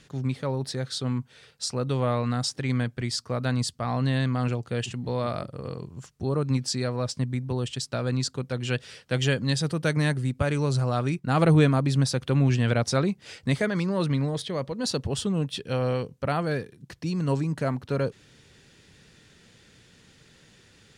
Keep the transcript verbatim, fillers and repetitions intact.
V Michalovciach som sledoval na streame pri skladaní spálne. Manželka ešte bola v pôrodnici a vlastne byt bol ešte stavenisko, takže, takže mne sa to tak nejak vyparilo z hlavy. Navrhujem, aby sme sa k tomu už nevracali. Nechajme minulosť minulosťou a poďme sa posunúť uh, práve k tým novinkám, ktoré